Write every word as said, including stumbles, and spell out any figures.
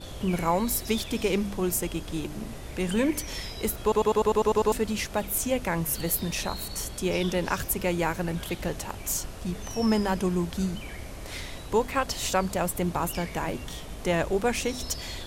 Raums wichtige Impulse gegeben. Berühmt ist Bohr für die Spaziergangswissenschaft, die er in den achtziger Jahren entwickelt hat, die Promenadologie. Burckhardt stammte aus dem Basler Deik, der Oberschicht